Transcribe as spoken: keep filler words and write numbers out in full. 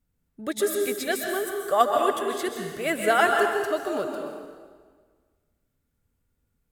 بہٕ چھس کچنس منٛز کاکروچ وٕچھتھ بیزار تہٕ تھوٚکمُت۔